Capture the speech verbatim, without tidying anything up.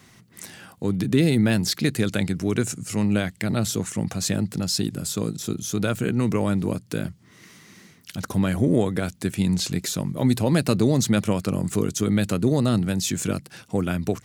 Och det, det är ju mänskligt helt enkelt, både från läkarnas och från patienternas sida. Så, så, så därför är det nog bra ändå att, att komma ihåg att det finns liksom, om vi tar metadon som jag pratade om förut, så metadon används ju för att hålla en bort